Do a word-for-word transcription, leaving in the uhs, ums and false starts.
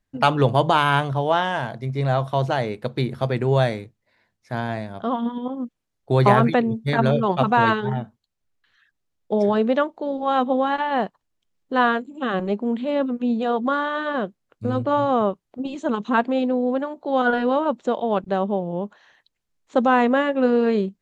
ตำหลวงพระบางเขาว่าจริงๆแล้วเขาใส่กะปิเข้าไปด้วยใช่ครับอ๋อกลัวย้ายไปอยู่อ๋อมันเป็นกรุงเทพแล้วตำหลวงปรับตัวยพระบางากโอ้ยไม่ต้องกลัวเพราะว่าร้านอาหารในกรุงเทพมันมีเยอะมากอืแล้วก็มมีสารพัดเมนูไม่ต้องกลัวเลยว่าแบบจะอดเดี๋ยวโหสบายมากเลย